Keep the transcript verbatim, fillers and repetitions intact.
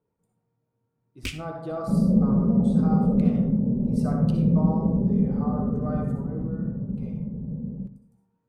It's not just a must-have game, it's a keep on the hard drive forever game.